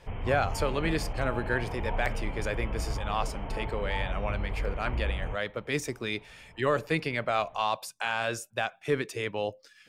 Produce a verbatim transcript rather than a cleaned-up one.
Yeah. So let me just kind of regurgitate that back to you, because I think this is an awesome takeaway and I want to make sure that I'm getting it right. But basically, you're thinking about ops as that pivot table